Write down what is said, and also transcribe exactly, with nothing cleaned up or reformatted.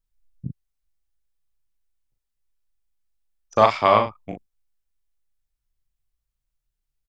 صح اه.